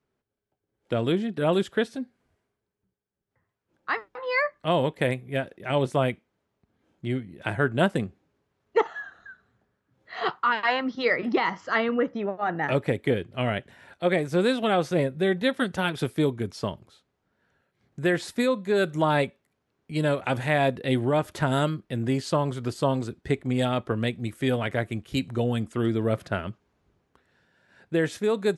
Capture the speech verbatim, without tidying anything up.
Did I lose you? Did I lose Kristen? I'm here. Oh, okay. Yeah, I was like, you. I heard nothing. I am here. Yes, I am with you on that. Okay, good. All right. Okay, so this is what I was saying. There are different types of feel-good songs. There's feel-good like, you know, I've had a rough time, and these songs are the songs that pick me up or make me feel like I can keep going through the rough time. There's feel-good